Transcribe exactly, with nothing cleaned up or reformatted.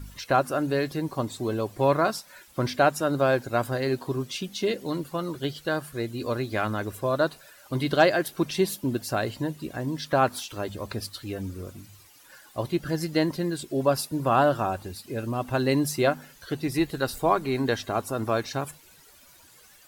Staatsanwältin Consuelo Porras, von Staatsanwalt Rafael Curuchiche und von Richter Freddy Orellana gefordert und die drei als Putschisten bezeichnet, die einen Staatsstreich orchestrieren würden. Auch die Präsidentin des Obersten Wahlrates, Irma Palencia, kritisierte das Vorgehen der Staatsanwaltschaft